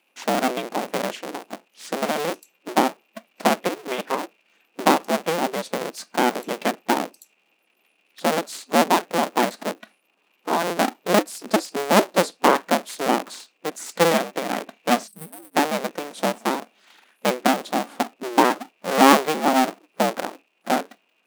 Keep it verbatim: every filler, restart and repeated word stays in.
four-running combination of it. Similarly, bar thirty we have bar thirty obviously it's currently kept pi. So let's go back to our pi script and uh, let's just note this backups logs. It's still empty, right? Yes, done everything so far in terms of uh, logging our program. Right?